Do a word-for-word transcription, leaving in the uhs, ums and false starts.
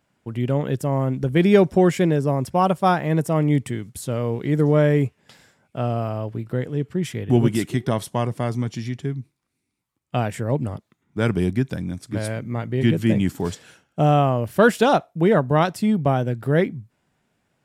Well, you don't. It's on the video portion is on Spotify and it's on YouTube. So either way, uh, we greatly appreciate it. Will we get kicked off Spotify as much as YouTube? I sure hope not. That'll be a good thing. That's a good. That might be a good, good venue thing. for us. Uh, first up, we are brought to you by the great